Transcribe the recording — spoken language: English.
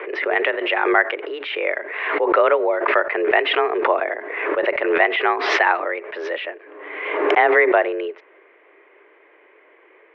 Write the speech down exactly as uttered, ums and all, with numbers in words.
who enter the job market each year will go to work for a conventional employer with a conventional salaried position. Everybody needs